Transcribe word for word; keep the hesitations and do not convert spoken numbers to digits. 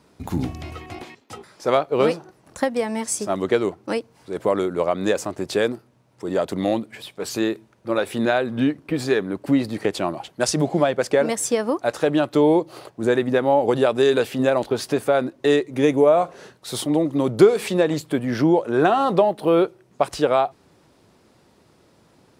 Coup. Ça va, heureuse? Oui, très bien, merci. C'est un beau cadeau. Oui. Vous allez pouvoir le, le ramener à Saint-Etienne. Vous pouvez dire à tout le monde, je suis passé dans la finale du Q C M, le quiz du Chrétien en marche. Merci beaucoup Marie-Pascale. Merci à vous. À très bientôt. Vous allez évidemment regarder la finale entre Stéphane et Grégoire. Ce sont donc nos deux finalistes du jour. L'un d'entre eux partira